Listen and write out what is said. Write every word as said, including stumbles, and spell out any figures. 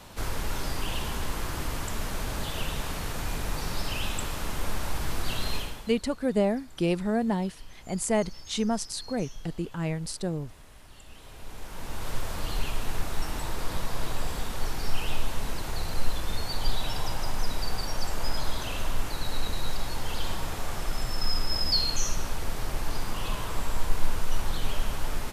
They took her there, gave her a knife, and said she must scrape at the iron stove.